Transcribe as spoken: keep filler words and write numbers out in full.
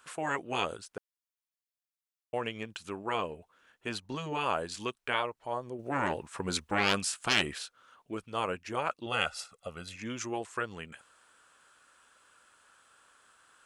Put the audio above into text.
For it was that morning into the Row, his blue eyes looked out upon the world from his bronze face with not a jot less of his usual friendliness.